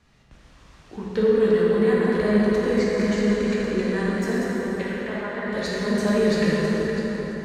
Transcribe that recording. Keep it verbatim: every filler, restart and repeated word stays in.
Urteurren egunean atera dituzte izendazunetik lehenarritzat esperantzari esker.